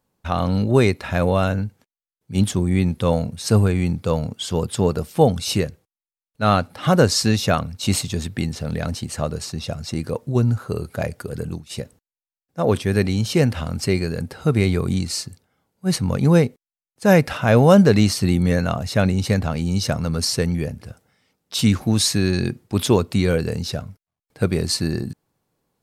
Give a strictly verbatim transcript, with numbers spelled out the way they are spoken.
常为台湾民主运动、社会运动所做的奉献。那他的思想其实就是秉承梁启超的思想，是一个温和改革的路线。那我觉得林献堂这个人特别有意思，为什么？因为在台湾的历史里面啊，像林献堂影响那么深远的，几乎是不做第二人想，特别是